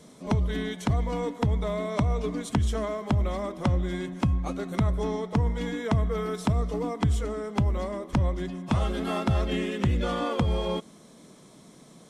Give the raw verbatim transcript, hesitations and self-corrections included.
Oti chamakonda alviski chamonatali adekna potomi ambe sakwa